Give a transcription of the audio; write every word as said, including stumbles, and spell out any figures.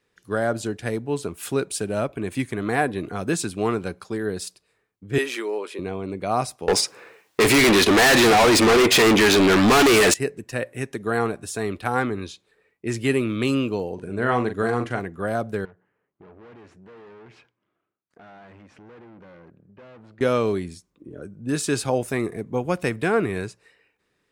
grabs their tables and flips it up. And if you can imagine, oh, this is one of the clearest visuals, you know, in the Gospels. If you can just imagine all these money changers and their money has hit the ta- hit the ground at the same time and is, is getting mingled, and they're on the ground trying to grab their, you know, what is theirs. Uh, he's letting the doves go. He's, you know, this this whole thing. But what they've done is